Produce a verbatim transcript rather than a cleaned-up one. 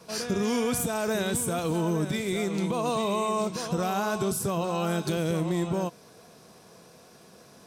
رو سر سعودین با رد و صاعقه می با